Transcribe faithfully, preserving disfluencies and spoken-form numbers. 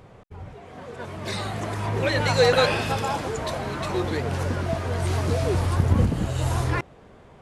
而且那个一个土土堆。